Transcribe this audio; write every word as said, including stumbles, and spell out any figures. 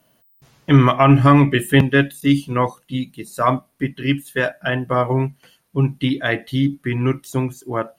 Im Anhang befindet sich noch die Gesamtbetriebsvereinbarung und die I T-Benutzungsordnung.